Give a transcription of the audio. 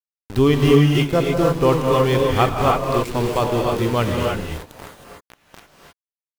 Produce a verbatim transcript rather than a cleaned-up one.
দৈনিক একাত্তর dot com এর ভারপ্রাপ্ত সম্পাদক রিমান্ডে।